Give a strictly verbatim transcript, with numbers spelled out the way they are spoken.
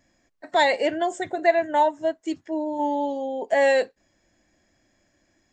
Epá, eu não sei quando era nova, tipo... Uh,